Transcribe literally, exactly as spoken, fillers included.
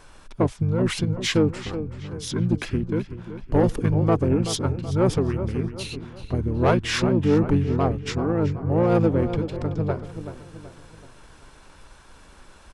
of nursing children is indicated both in mothers and nursery maids by the right shoulder being larger and more elevated than the left.